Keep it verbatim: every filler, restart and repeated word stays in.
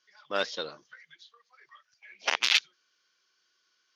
مع السلامة.